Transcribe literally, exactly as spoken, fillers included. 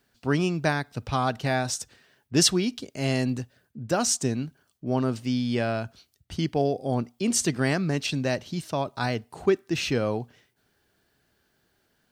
bringing back the podcast this week. And Dustin, one of the uh, people on Instagram, mentioned that he thought I had quit the show.